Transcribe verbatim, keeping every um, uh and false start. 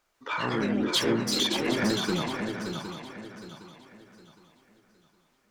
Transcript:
Power returns to Heaven.